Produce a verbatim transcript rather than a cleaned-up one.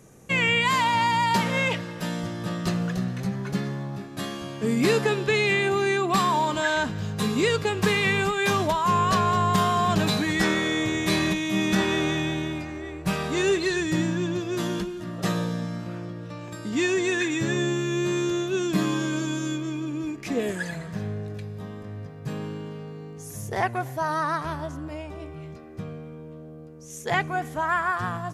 You can be who you wanna, you can be who you wanna be. You, you, you, you, you, you can sacrifice me, sacrifice.